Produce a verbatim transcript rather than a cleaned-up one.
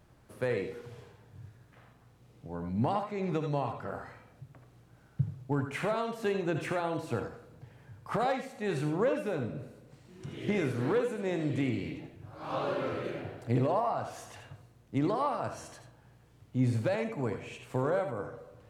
faith. We're mocking the mocker. We're trouncing the trouncer. Christ is risen. He is risen indeed. Hallelujah. He lost. He lost. He's vanquished forever.